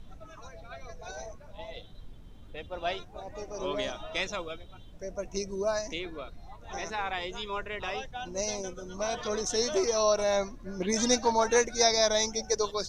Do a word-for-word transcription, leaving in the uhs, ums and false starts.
Paper भाई paper हो गया, कैसा हुआ पेपर? पेपर ठीक हुआ है। ठीक हुआ, कैसा आ रहा है? जी मॉडरेट आई? नहीं, तो मैं थोड़ी सही थी और रीजनिंग को मॉडरेट किया गया, रैंकिंग के दो क्वेश्चन